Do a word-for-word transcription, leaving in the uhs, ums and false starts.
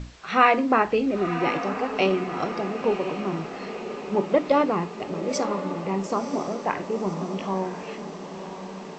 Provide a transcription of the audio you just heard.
hai đến ba tiếng để mình dạy cho các em ở trong cái khu vực của mình. Mục đích đó là bạn biết sao không, mình đang sống ở tại cái vùng nông thôn,